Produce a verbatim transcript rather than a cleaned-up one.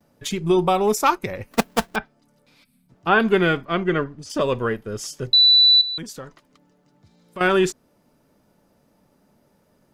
a cheap little bottle of sake. I'm gonna I'm gonna celebrate this. Please start. Finally.